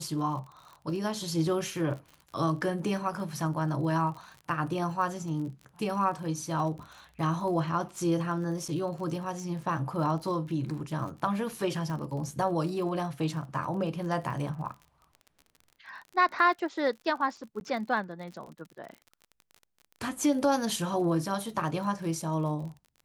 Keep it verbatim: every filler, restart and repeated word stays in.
习包。我第一段实习就是呃跟电话客服相关的，我要打电话进行电话推销，然后我还要接他们的那些用户电话进行反馈，我要做笔录这样的。当时非常小的公司，但我业务量非常大，我每天都在打电话。那他就是电话是不间断的那种，对不对？他间断的时候，我就要去打电话推销喽。